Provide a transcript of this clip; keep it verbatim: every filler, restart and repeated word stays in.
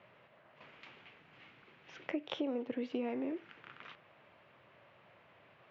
С какими друзьями?